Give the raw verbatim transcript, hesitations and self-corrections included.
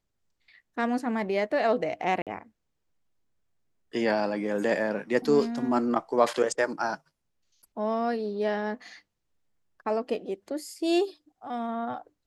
Kamu sama dia tuh L D R ya? Iya, lagi L D R. Dia tuh hmm. teman aku waktu S M A. Oh iya. Kalau kayak gitu sih, uh,